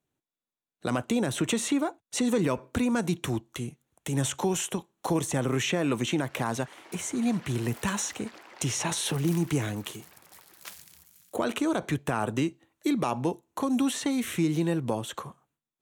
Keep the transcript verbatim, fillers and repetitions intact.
La mattina successiva si svegliò prima di tutti. Di nascosto corse al ruscello vicino a casa e si riempì le tasche di sassolini bianchi. Qualche ora più tardi, il babbo condusse i figli nel bosco.